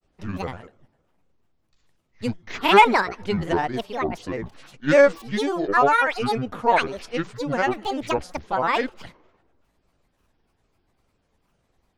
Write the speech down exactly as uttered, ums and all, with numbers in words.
do that. You cannot do that if you actually... If you are in Christ, if you have been justified...